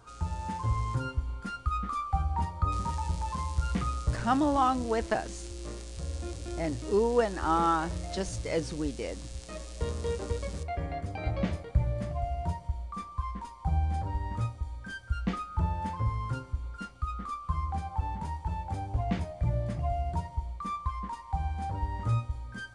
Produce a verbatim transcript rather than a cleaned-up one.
Come along with us and ooh and ah just as we did.